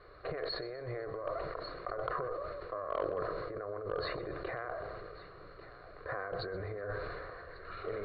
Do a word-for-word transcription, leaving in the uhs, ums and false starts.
Can't see in here, but I put uh, one, you know, one of those heated cat pads in here.